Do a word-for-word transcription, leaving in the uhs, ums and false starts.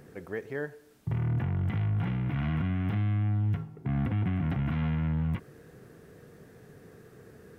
The grit here.